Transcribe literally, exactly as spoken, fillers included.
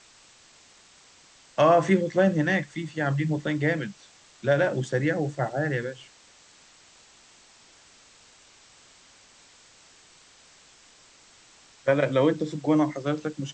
اه في هوت لاين هناك، في في عاملين هوت لاين جامد. لا لا، وسريع وفعال يا باشا. لا لا، لو انت في الجونه وحصلت لك